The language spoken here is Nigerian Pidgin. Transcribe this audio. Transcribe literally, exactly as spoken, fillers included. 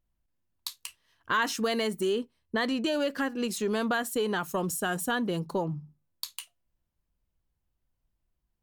Ash Wednesday na the day wey Catholics remember say na from Sansan dem come.